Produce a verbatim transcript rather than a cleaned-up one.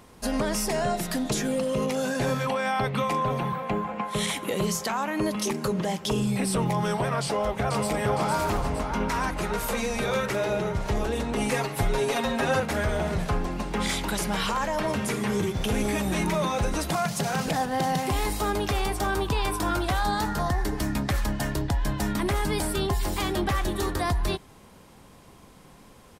My self-control everywhere I go. Yeah, you're starting to trickle back in. It's a moment when I show up, got them saying wow. I can feel your love pulling me up from the underground. Cross my heart, I won't do it again. We could be more than just part-time lovers. Dance for me, dance for me, dance for me, oh, oh. I never seen anybody do that thing.